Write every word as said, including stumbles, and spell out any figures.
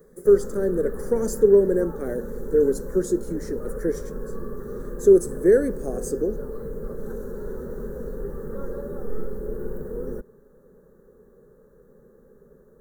First time that across the Roman Empire there was persecution of Christians. So it's very possible